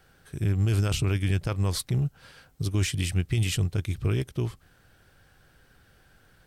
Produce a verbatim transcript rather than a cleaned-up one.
My w naszym regionie tarnowskim zgłosiliśmy pięćdziesiąt takich projektów.